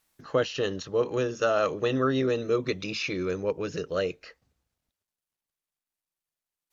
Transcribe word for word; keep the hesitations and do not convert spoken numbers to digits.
Questions. What was uh when were you in Mogadishu and what was it like?